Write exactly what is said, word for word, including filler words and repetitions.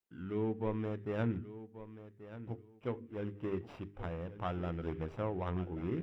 르범에 대한 북쪽 열 개의 지파의 반란으로 인해서 왕국이